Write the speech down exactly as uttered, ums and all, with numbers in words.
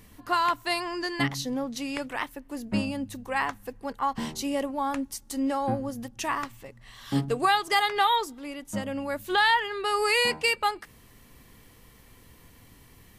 Coughing, the National Geographic was being too graphic when all she had wanted to know was the traffic. The world's got a nosebleed, it said, and we're flooding, but we keep on